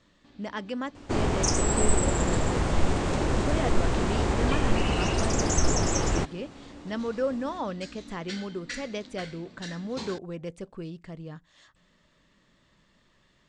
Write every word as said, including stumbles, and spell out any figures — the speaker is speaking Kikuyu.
na angĩ matiendete kũrĩ andũ angĩ nĩmaramenya na mũndũ no oneke tarĩ mũndũ ũtendete andũ kana mũndũ wendete kwĩikaria.